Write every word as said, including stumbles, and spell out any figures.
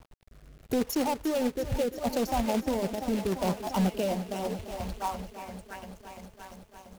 Dwyt ti heb dweud y pryd os oes angen bod ar unrhyw beth am y gêm.